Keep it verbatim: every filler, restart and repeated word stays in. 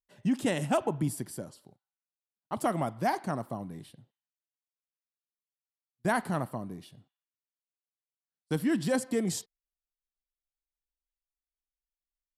You can't help but be successful. I'm talking about that kind of foundation. That kind of foundation. So if you're just getting started,